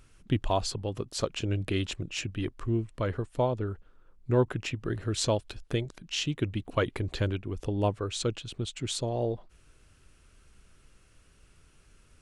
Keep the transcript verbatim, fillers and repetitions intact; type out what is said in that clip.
be possible that such an engagement should be approved by her father, nor could she bring herself to think that she could be quite contented with a lover such as Mister Saul.